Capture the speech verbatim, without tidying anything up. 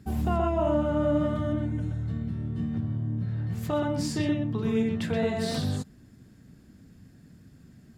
Fun. Fun simply trends.